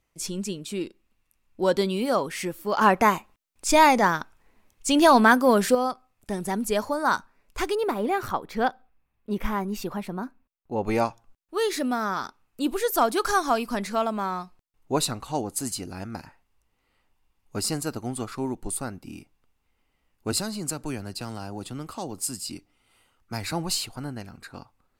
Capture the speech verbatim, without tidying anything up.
情景剧，我的女友是富二代。亲爱的，今天我妈跟我说，等咱们结婚了，她给你买一辆好车。你看你喜欢什么？我不要。为什么？你不是早就看好一款车了吗？我想靠我自己来买。我现在的工作收入不算低，我相信在不远的将来，我就能靠我自己买上我喜欢的那辆车。